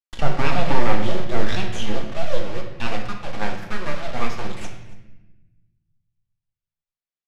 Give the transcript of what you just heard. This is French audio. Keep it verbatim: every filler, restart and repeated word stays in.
Formada dans la ville de Radio est élue à la cathédrale flamande de la Sorbonne.